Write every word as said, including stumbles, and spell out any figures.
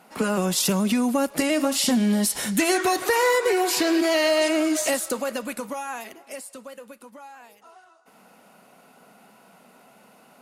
Close, show you what devotion is. Deeper than the ocean is. It's the way that we could ride. It's the way that we could ride.